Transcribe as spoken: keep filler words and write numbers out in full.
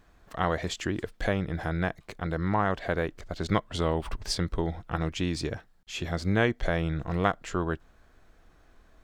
our history of pain in her neck and a mild headache that is not resolved with simple analgesia. She has no pain on lateral re-